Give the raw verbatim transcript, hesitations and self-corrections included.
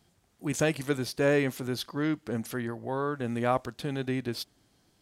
We thank you for this day and for this group and for your word and the opportunity to